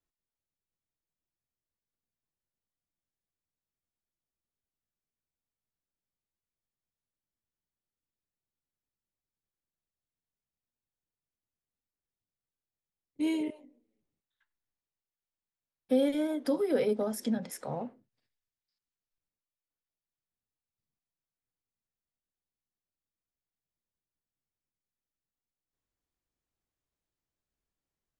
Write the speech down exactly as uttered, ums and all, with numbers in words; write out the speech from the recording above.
えー、えー、どういう映画が好きなんですか？